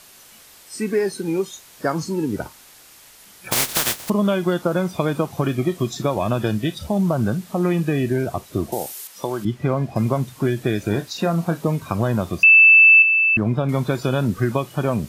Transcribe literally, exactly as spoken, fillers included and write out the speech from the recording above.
씨비에스 뉴스 양승일입니다. 경찰이 코로나십구에 따른 사회적 거리두기 조치가 완화된 뒤 처음 맞는 할로윈데이를 앞두고 서울 이태원 관광특구 일대에서의 치안활동 강화에 나섰습니다. 용산경찰서는 불법 촬영,